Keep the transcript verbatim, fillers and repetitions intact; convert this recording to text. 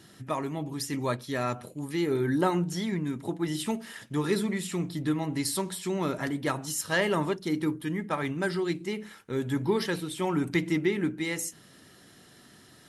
du Parlement bruxellois qui a approuvé euh, lundi une proposition de résolution qui demande des sanctions euh, à l'égard d'Israël, un vote qui a été obtenu par une majorité euh, de gauche associant le P T B, le P S